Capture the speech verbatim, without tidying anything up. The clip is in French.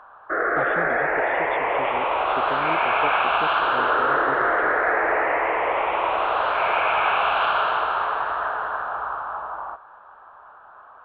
Afin de raccourcir son trajet, ce canal comporte quatre voies d'ouverture.